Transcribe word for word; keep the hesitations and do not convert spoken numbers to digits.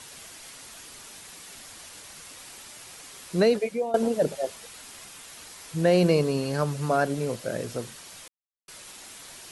नहीं, video on नहीं करते हैं। नहीं नहीं नहीं, हम हमारी नहीं होता है ये सब।